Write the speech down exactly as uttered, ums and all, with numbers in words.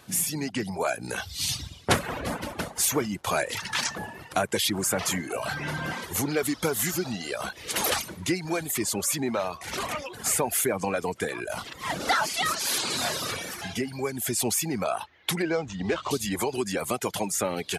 Ciné Game One. Soyez prêts. Attachez vos ceintures. Vous ne l'avez pas vu venir. Game One fait son cinéma sans faire dans la dentelle. Game One fait son cinéma tous les lundis, mercredis et vendredis à vingt heures trente-cinq